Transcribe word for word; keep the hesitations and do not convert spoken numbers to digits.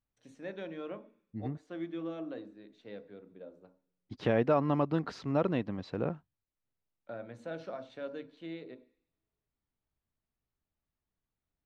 Eskisine dönüyorum. Hı O hı. kısa videolarla izle, şey yapıyorum biraz da. Hikayede anlamadığın kısımlar neydi mesela? Ee, mesela şu aşağıdaki